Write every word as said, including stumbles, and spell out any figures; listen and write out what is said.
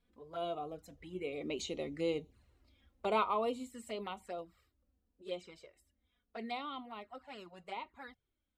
people love. I love to be there and make sure they're good. But I always used to say to myself, yes, yes, yes. But now I'm like, okay, with that person,